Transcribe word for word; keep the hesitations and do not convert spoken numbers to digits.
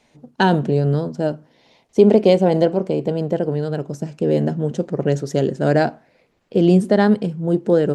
amplio, ¿no? O sea, siempre que des a vender, porque ahí también te recomiendo otra cosa, es que vendas mucho por redes sociales. Ahora, el Instagram es muy poderoso